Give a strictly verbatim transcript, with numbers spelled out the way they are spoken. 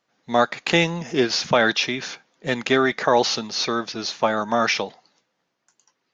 Mark King is Fire Chief and Gary Carlson serves as Fire Marshal.